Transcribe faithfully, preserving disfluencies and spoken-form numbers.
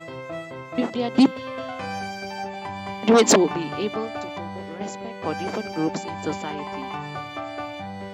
European individuals will be able to promote respect for different groups in society.